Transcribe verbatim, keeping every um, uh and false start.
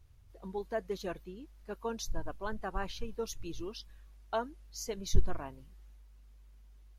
Envoltat de jardí que consta de planta baixa i dos pisos amb semisoterrani.